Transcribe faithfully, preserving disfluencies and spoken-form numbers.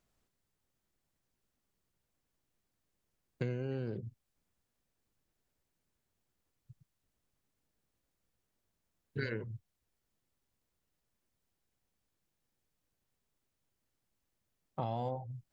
嗯嗯哦。